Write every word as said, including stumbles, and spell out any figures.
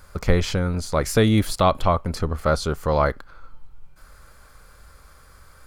applications. Like say you've stopped talking to a professor for like